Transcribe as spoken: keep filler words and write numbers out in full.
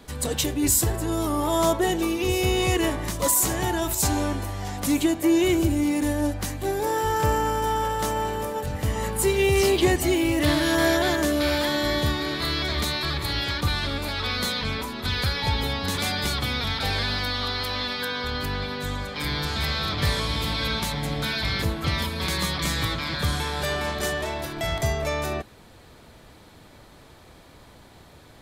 تا که بی صدا بمیره، واسه رفتن دیگه دیره، دیگه دیره.